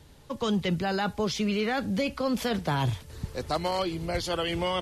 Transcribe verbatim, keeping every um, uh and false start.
contempla la posibilidad de concertar. Estamos inmersos ahora mismo